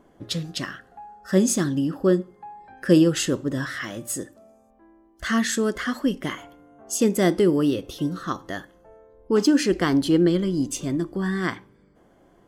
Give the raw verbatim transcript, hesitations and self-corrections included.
挣扎，很想离婚，可又舍不得孩子。他说他会改，现在对我也挺好的，我就是感觉没了以前的关爱。